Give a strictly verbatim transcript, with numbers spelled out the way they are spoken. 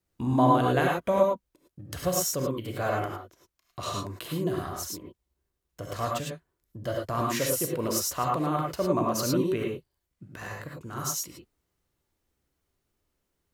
मम ल्याप्टाप् ध्वस्तम् इति कारणात् अहं खिन्नः अस्मि, तथा च दत्तांशस्य पुनःस्थापनार्थं मम समीपे ब्याकप् नास्ति।